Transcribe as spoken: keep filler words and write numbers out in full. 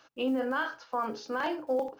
Yn 'e nacht fan snein op